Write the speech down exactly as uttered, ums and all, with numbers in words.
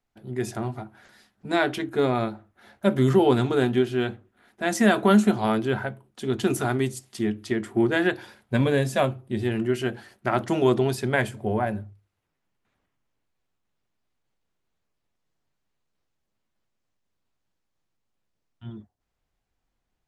一个想法。那这个，那比如说我能不能就是，但是现在关税好像就是还这个政策还没解解除，但是能不能像有些人就是拿中国的东西卖去国外呢？嗯